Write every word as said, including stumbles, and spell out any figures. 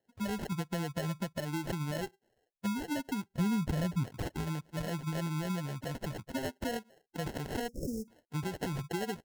place for the benefit by losing weight. I'm not making any judgment even if there's men and women are just as attractive, just as sexy, and just as good as